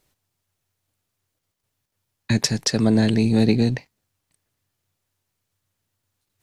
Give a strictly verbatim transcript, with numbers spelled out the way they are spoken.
अच्छा अच्छा, Manali, very good.